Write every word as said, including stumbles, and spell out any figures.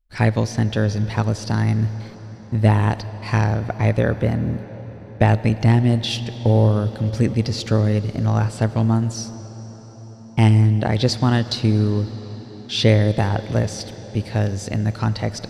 archival centers in Palestine that have either been badly damaged or completely destroyed in the last several months. And I just wanted to share that list because in the context